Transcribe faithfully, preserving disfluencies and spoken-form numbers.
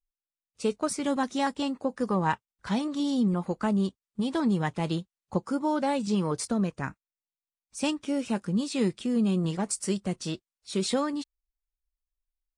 チェコスロバキア建国後は下院議員の他ににどにわたり国防大臣を務めた。せんきゅうひゃくにじゅうきゅうねんにがつついたち、首相に